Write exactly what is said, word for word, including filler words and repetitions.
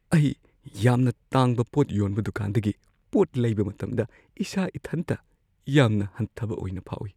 ꯑꯩ ꯌꯥꯝꯅ ꯇꯥꯡꯕ ꯄꯣꯠ ꯌꯣꯟꯕ ꯗꯨꯀꯥꯟꯗꯒꯤ ꯄꯣꯠ ꯂꯩꯕ ꯃꯇꯝꯗ ꯏꯁꯥ-ꯏꯊꯟꯇ ꯌꯥꯝꯅ ꯍꯟꯊꯕ ꯑꯣꯏꯅ ꯐꯥꯎꯏ꯫